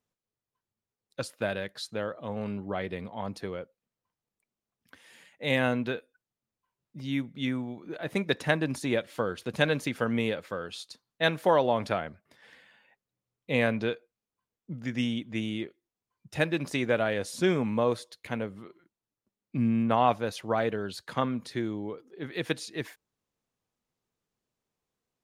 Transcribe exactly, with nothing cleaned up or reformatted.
aesthetics, their own writing onto it. And you, you, I think the tendency at first, the tendency for me at first, and for a long time, and the, the, the tendency that I assume most kind of novice writers come to, if, if it's, if,